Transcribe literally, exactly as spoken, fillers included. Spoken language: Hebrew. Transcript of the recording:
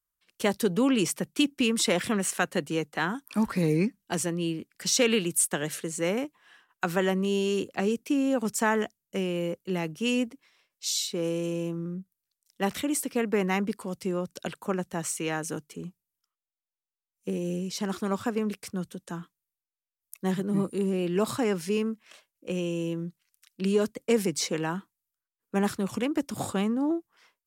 כי ה-to-do list, הטיפים שייכים לשפת הדיאטה. אוקיי. אז אני, קשה לי להצטרף לזה, אבל אני הייתי רוצה אה, להגיד ש... להתחיל להסתכל בעיניים ביקורתיות על כל התעשייה הזאת, אה, שאנחנו לא חייבים לקנות אותה. אנחנו אה, לא חייבים אה, להיות עבד שלה, ואנחנו יכולים בתוכנו